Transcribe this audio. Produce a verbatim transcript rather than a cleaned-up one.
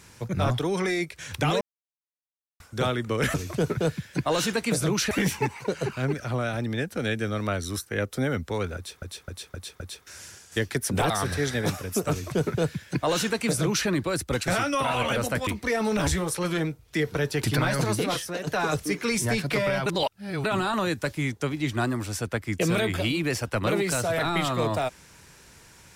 No. A truhlík, dali... No. Dalibor. Ale si taký vzrušený. Ale ani mne to nejde normálne z ústa. Ja to neviem povedať. Hač, hač, hač, hač. Ja keď som predsa tiež neviem predstaviť. Ale si taký vzrušený. Povedz, prečo si ano, práve teraz taký. Áno, lebo priamo naživo sledujem tie preteky. Majstrovstvá sveta, v cyklistike. Áno, áno, je taký, to vidíš na ňom, že sa taký celý hýbe, sa tam rúka. Prvý sa jak piškota.